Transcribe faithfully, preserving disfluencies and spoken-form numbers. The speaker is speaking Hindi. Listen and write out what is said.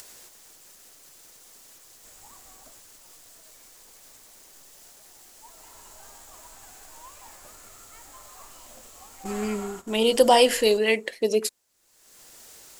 हम्म, मेरी तो भाई फेवरेट फिजिक्स